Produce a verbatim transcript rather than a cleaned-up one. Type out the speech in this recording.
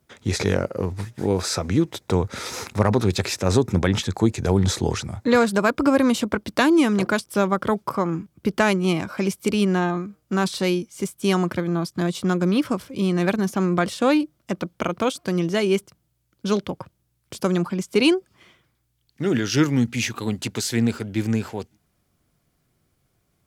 Если собьют, то вырабатывать окситоазот на больничной койке довольно сложно. Лёш, давай поговорим еще про питание. Мне кажется, вокруг питания холестерина нашей системы кровеносной очень много мифов. И, наверное, самый большой — это про то, что нельзя есть желток. Что в нем холестерин. Ну, или жирную пищу какую-нибудь, типа свиных отбивных. Вот.